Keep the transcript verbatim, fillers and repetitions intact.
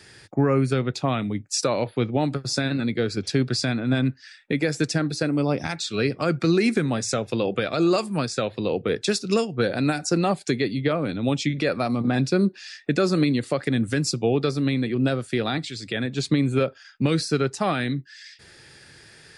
grows over time. We start off with one percent and it goes to two percent and then it gets to ten percent and we're like, actually, I believe in myself a little bit. I love myself a little bit, just a little bit. And that's enough to get you going. And once you get that momentum, it doesn't mean you're fucking invincible. It doesn't mean that you'll never feel anxious again. It just means that most of the time